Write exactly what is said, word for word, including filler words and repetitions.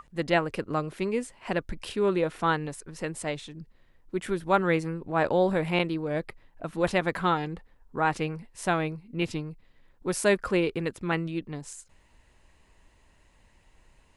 The delicate long fingers had a peculiar fineness of sensation, which was one reason why all her handiwork, of whatever kind, writing, sewing, knitting, was so clear in its minuteness.